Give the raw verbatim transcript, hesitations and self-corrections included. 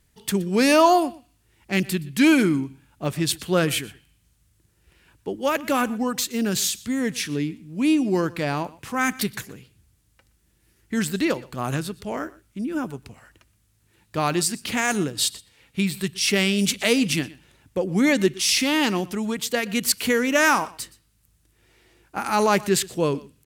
to will and to do of His pleasure. But what God works in us spiritually, we work out practically. Here's the deal. God has a part and you have a part. God is the catalyst. He's the change agent. But we're the channel through which that gets carried out. I, I like this quote.